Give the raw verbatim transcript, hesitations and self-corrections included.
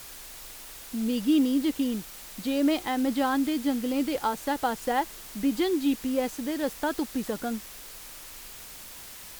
मिगी निं जकीन जे में ऐमजान दे जंगलें दे आस्सै पास्सै बिजन जीपीऐस्स दे रस्ता तुप्पी सकङ।